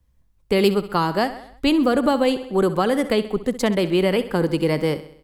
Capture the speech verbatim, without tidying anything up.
தெளிவுக்காக, பின்வருபவை ஒரு வலது கை குத்துச்சண்டை வீரரைக் கருதுகிறது.